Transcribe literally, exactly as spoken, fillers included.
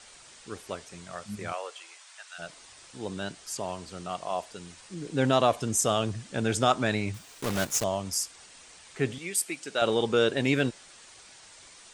reflecting our mm-hmm. theology, and that lament songs are not often they're not often sung, and there's not many lament songs. Could you speak to that a little bit, and even